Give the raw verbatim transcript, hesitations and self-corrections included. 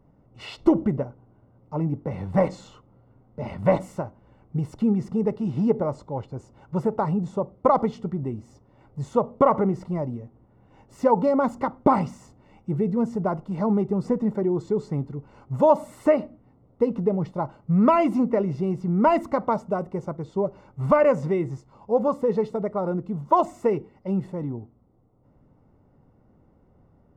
estúpida, além de perverso, perversa, mesquinho, mesquinha que ria pelas costas. Você está rindo de sua própria estupidez, de sua própria mesquinharia. Se alguém é mais capaz e veio de uma cidade que realmente tem um centro inferior ao seu centro, você tem que demonstrar mais inteligência e mais capacidade que essa pessoa várias vezes. Ou você já está declarando que você é inferior.